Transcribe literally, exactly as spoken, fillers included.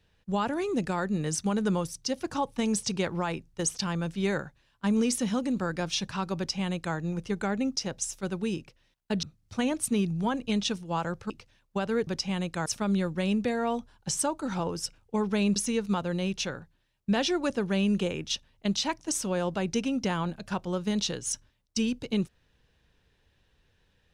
Watering the garden is one of the most difficult things to get right this time of year. I'm Lisa Hilgenberg of Chicago Botanic Garden with your gardening tips for the week. Plants need one inch of water per week, whether it botanic gardens from your rain barrel, a soaker hose, or rain sea of Mother Nature. Measure with a rain gauge and check the soil by digging down a couple of inches deep in